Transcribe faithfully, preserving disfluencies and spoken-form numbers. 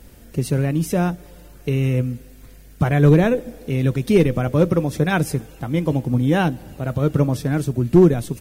que se organiza eh, para lograr eh, lo que quiere, para poder promocionarse también como comunidad, para poder promocionar su cultura, su